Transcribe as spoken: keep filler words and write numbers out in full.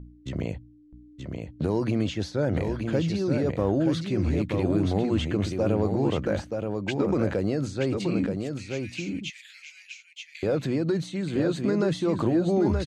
Долгими часами Долгими ходил часами, я по узким ходил и кривым узким улочкам и старого города, старого чтобы, города наконец, зайти, чтобы наконец зайти и отведать известный на всю округу